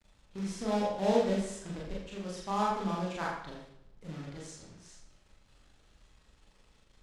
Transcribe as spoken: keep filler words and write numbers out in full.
He saw all this, and the picture was far from unattractive in the distance.